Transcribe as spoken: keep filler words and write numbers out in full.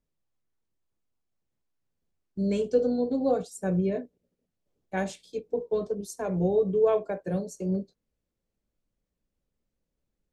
Nem todo mundo gosta, sabia? Acho que por conta do sabor do alcatrão ser muito.